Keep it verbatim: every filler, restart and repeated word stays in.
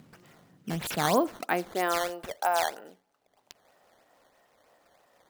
myself. I found um,